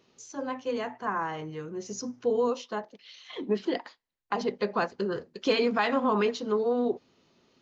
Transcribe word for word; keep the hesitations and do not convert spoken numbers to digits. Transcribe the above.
Só naquele atalho, nesse suposto atalho. Meu filho, a gente, eu quase, que ele vai normalmente no